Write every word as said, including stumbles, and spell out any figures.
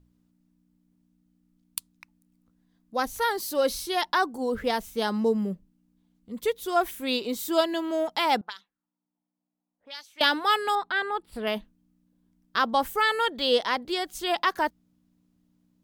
Wasan nsuohye agu hweaseammɔ mu. Ntutuo firi nsuo no mu eba. Hweaseammɔ no ano tre. Abofra no de adeɛ tire aka